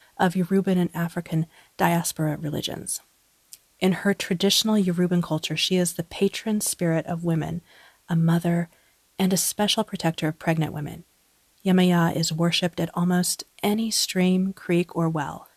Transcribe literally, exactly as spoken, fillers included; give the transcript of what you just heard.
of Yoruban and African diaspora religions. In her traditional Yoruban culture, she is the patron spirit of women, a mother, and a special protector of pregnant women. Yemaya is worshipped at almost any stream, creek, or well.